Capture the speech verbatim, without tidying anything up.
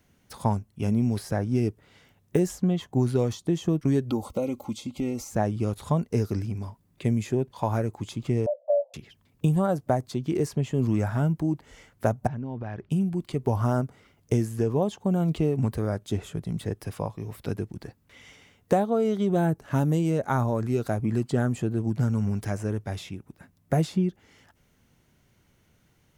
خان یعنی مسیب اسمش گذاشته شد روی دختر کوچیک صیاد خان اقلیما که میشد خواهر کوچیک شیر. اینها از بچگی اسمشون روی هم بود و بنابر این بود که با هم ازدواج کنن که متوجه شدیم چه اتفاقی افتاده بوده. دقایقی بعد همه اهالی قبیله جمع شده بودن و منتظر بشیر بودن. بشیر